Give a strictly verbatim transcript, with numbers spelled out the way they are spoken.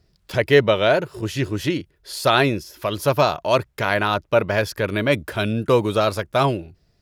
تھکے بغیر خوشی خوشی سائنس، فلسفہ اور کائنات پر بحث کرنے میں گھنٹوں گزار سکتا ہوں۔